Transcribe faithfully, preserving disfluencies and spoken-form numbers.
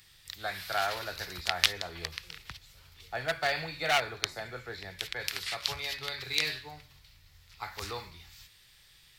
la entrada o el aterrizaje del avión. A mí me parece muy grave lo que está haciendo el presidente Petro. Está poniendo en riesgo a Colombia.